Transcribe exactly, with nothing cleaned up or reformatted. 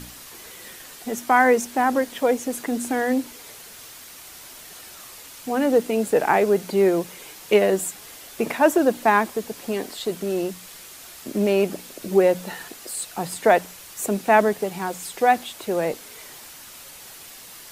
As far as fabric choice is concerned, one of the things that I would do is, because of the fact that the pants should be made with a stretch, some fabric that has stretch to it,